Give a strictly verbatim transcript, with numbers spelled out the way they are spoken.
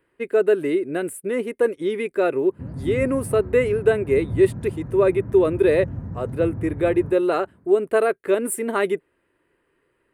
ಅಮೆರಿಕದಲ್ಲಿ ನನ್ ಸ್ನೇಹಿತನ್ EV. Car ಏನೂ ಸದ್ದೇ ಇಲ್ದಂಗೆ ಎಷ್ಟ್ ಹಿತ್ವಾಗಿತ್ತು ಅಂದ್ರೆ ಅದ್ರಲ್ಲ್ ತಿರ್ಗಾಡಿದ್ದೆಲ್ಲ ಒಂಥರ ಕನ್ಸಿನ್ ಹಾಗಿತ್ತು.